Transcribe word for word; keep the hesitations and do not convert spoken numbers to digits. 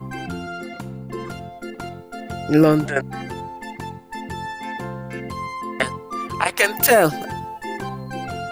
London. I can tell.